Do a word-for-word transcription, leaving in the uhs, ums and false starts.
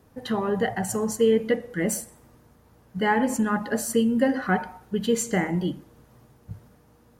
told the Associated Press, "There is not a single hut which is standing".